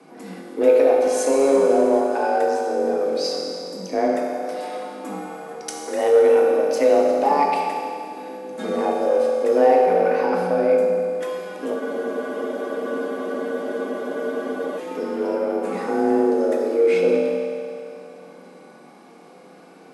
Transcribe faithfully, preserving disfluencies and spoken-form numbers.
Make it at the same level as the nose, okay? And then we're going to have a little tail at the back. We're going to have a little leg about halfway.